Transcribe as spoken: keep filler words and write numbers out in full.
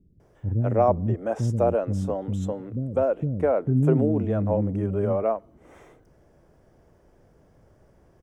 rabbi, mästaren som, som verkar förmodligen ha med Gud att göra.